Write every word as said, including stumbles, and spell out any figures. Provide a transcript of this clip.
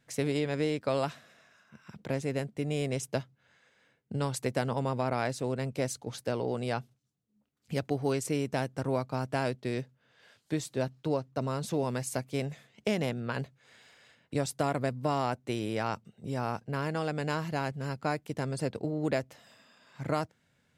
Viime viikolla presidentti Niinistö nosti tämän omavaraisuuden keskusteluun ja, ja puhui siitä, että ruokaa täytyy pystyä tuottamaan Suomessakin enemmän, jos tarve vaatii. Ja, ja näin olemme nähdään, että nämä kaikki tämmöiset uudet rat